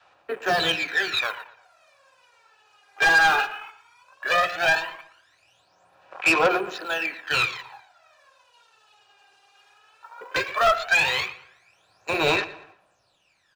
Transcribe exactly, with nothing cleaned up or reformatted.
Visualization. The gradual evolutionary state. The first stage is